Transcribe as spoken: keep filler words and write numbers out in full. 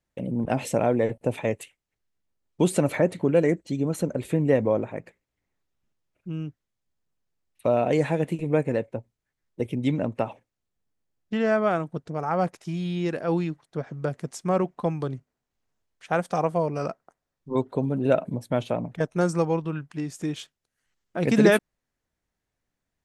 يعني من احسن العاب اللي لعبتها في حياتي. بص انا في حياتي كلها لعبت يجي مثلا ألفين لعبه ولا حاجه، امم. فاي حاجه تيجي في بالك لعبتها، لكن دي من امتعهم. في لعبة انا كنت بلعبها كتير قوي وكنت بحبها، كانت اسمها روك كومباني. مش عارف تعرفها ولا لا؟ روك كومباني لا ما سمعتش عنها. كانت نازلة برضو للبلاي ستيشن. اكيد انت ليك في لعبت.